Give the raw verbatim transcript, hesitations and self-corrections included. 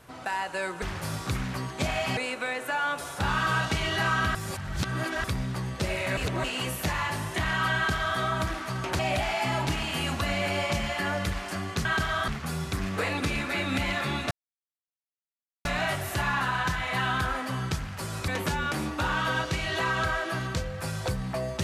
By the rivers of Babylon, there we sat down, there we will, when we remember Zion, rivers of Babylon.